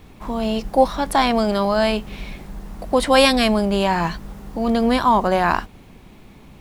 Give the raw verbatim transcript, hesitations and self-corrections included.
เฮ้ยกูเข้าใจมึงนะเว้ยกูช่วยยังไงมึงดีอะกูนึกไม่ออกเลยอะ